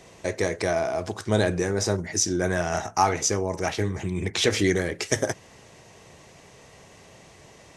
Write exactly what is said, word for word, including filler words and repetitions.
ك ك بوكيت ماني قد ايه مثلا، بحيث ان انا اعمل حساب برضه عشان ما نكشفش هناك.